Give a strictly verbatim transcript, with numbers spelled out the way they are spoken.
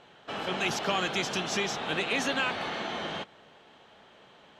from this kind of distances, and it is an act.